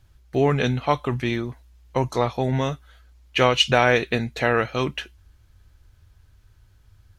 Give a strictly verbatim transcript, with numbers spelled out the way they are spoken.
Born in Hockerville, Oklahoma, George died in Terre Haute.